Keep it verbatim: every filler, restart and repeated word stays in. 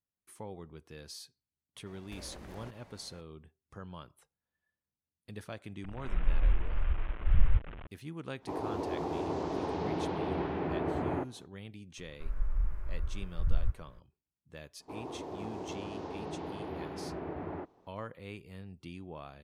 forward with this to release one episode per month. And if I can do more than that, I will. If you would like to contact me, you can reach me at hughes randy j at gmail dot com. That's H U G H E S R A N D Y